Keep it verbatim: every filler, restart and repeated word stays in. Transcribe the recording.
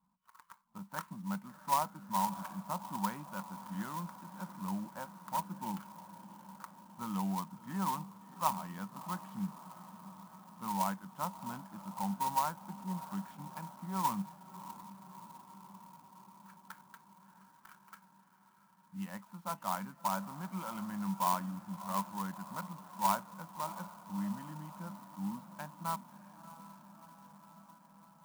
The second metal stripe is mounted in such a way that the clearance is as low as possible. The lower the clearance, the higher the friction. The right adjustment is a compromise between friction and clearance. The axes are guided by the middle aluminum bar using perforated metal stripes as well as three millimeter screws and nuts.